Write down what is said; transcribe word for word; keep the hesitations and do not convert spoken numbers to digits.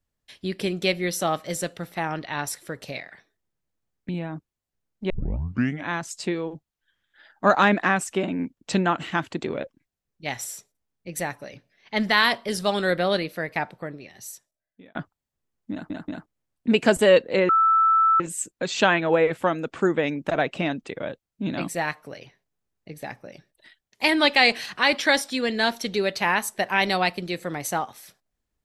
you can give yourself is a profound ask for care. Yeah. Yeah. Being asked to, or I'm asking to not have to do it. Yes, exactly. And that is vulnerability for a Capricorn Venus. Yeah. Yeah. Yeah. Yeah. Because it is is shying away from the proving that I can't do it, you know? Exactly. Exactly. And like, I, I trust you enough to do a task that I know I can do for myself.